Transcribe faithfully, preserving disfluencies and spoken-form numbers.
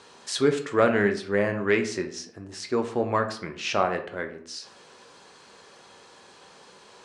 Swift runners ran races, and the skillful marksmen shot at targets.